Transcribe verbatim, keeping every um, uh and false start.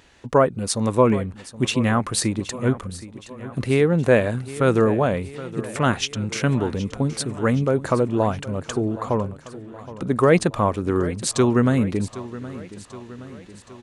brightness on the volume, which he now proceeded to open, and here and there, further away, it flashed and trembled in points of rainbow-coloured light on a tall column. But the greater part of the room still remained in